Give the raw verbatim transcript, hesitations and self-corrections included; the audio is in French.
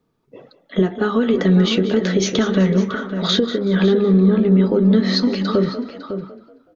La parole est à Monsieur Patrice Carvalho, pour soutenir l'amendement numéro neuf cent quatre-vingts.